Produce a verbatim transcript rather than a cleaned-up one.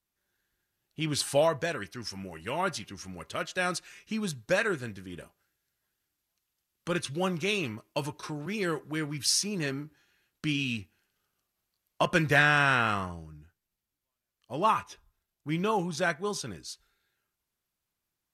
He was far better. He threw for more yards. He threw for more touchdowns. He was better than DeVito. But it's one game of a career where we've seen him be up and down a lot. We know who Zach Wilson is.